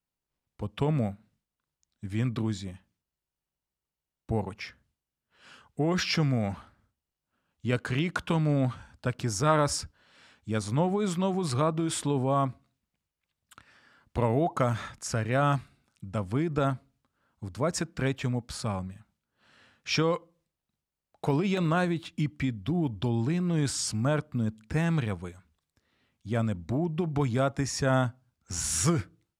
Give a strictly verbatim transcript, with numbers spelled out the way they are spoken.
По тому він, друзі, поруч. Ось чому, як рік тому, так і зараз, я знову і знову згадую слова пророка, царя Давида в двадцять третьому псалмі, що коли я навіть і піду долиною смертної темряви, я не буду боятися з